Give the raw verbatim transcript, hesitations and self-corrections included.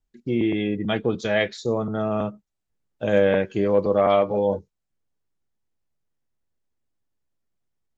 di, di Michael Jackson, eh, che io adoravo.